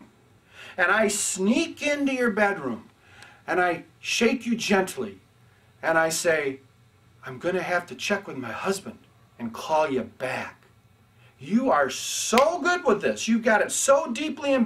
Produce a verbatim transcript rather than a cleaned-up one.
and I sneak into your bedroom and I shake you gently and I say, I'm going to have to check with my husband and call you back. You are so good with this. You've got it so deeply embedded.